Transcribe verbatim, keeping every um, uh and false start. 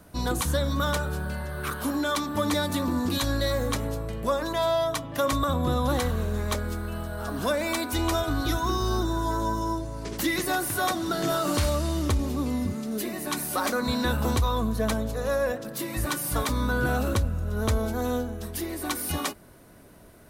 Nasema hakuna mponyaji mwingine Bwana kama wewe. I'm waiting on you, Jesus of my love. Jesus, bado ninakungoja, yeah. Jesus of my love.